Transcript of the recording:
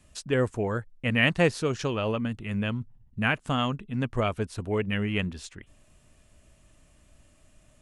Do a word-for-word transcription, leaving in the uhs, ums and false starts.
therefore, an antisocial element in them not found in the profits of ordinary industry.